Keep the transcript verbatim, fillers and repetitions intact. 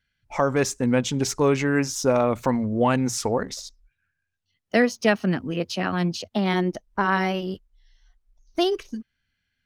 harvest invention disclosures uh, from one source? There's definitely a challenge. And I think